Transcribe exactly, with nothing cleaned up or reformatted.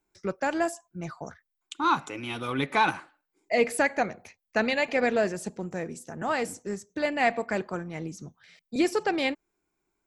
explotarlas, mejor. Ah, tenía doble cara. Exactamente. También hay que verlo desde ese punto de vista, ¿no? Es, es plena época del colonialismo. Y esto también